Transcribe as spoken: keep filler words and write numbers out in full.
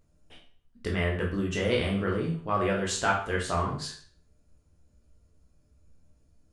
demanded a blue jay angrily, while the others stopped their songs.